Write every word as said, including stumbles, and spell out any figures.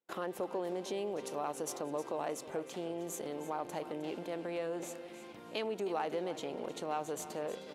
confocal imaging, which allows us to localize proteins in wild-type and mutant embryos. And we do live imaging, which allows us to